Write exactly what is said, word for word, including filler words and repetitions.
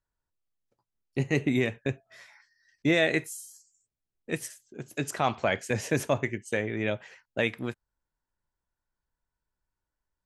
Yeah. Yeah, it's it's it's it's complex. That's, that's all I could say. You know, like with